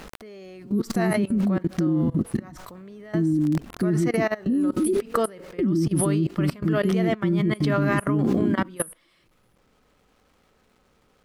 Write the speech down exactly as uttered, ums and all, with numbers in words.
te gusta en cuanto a las comidas? ¿Cuál sería lo típico de Perú si voy, por ejemplo, el día de mañana yo agarro un avión?